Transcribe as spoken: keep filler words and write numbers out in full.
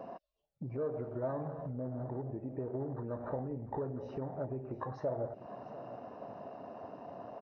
George Brown mène un groupe de libéraux voulant former une coalition avec les conservateurs.